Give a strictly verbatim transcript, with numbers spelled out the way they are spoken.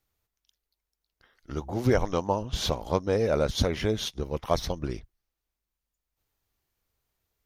Le Gouvernement s'en remet à la sagesse de votre assemblée.